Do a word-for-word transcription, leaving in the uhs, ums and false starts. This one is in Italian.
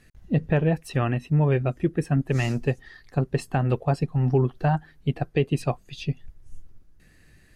e per reazione si muoveva più pesantemente, calpestando quasi con voluttà i tappeti soffici.